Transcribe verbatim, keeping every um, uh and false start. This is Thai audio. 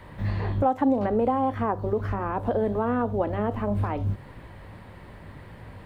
เราทำอย่างนั้นไม่ได้ค่ะคุณลูกค้าเผอิญว่าหัวหน้าทางฝ่าย